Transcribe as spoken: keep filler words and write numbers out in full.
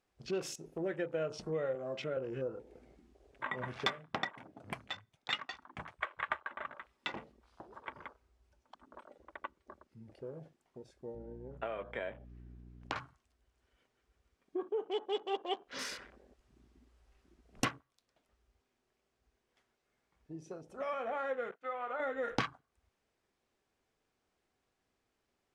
Just look at that square and I'll try to hit it. Okay. Okay, this square right here. Oh, okay. He says, throw it harder, throw it harder.